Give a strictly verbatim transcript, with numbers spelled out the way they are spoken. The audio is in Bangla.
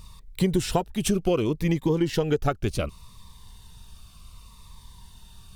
কিন্তু সবকিছুর পরেও তিনি কোহলির সঙ্গে থাকতে চান।